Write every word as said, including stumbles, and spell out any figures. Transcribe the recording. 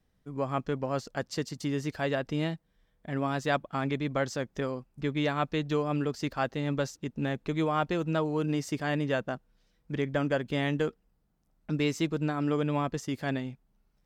वहाँ पे बहुत अच्छी अच्छी चीज़ें सिखाई जाती हैं एंड वहाँ से आप आगे भी बढ़ सकते हो, क्योंकि यहाँ पे जो हम लोग सिखाते हैं बस इतना, क्योंकि वहाँ पे उतना वो नहीं सिखाया नहीं जाता ब्रेक डाउन करके, एंड बेसिक उतना हम लोगों ने वहाँ पे सीखा नहीं।